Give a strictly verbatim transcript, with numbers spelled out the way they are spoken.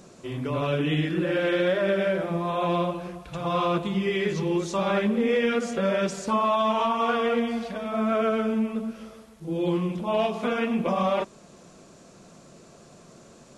In Galiläa tat Jesus sein erstes Zeichen und offenbart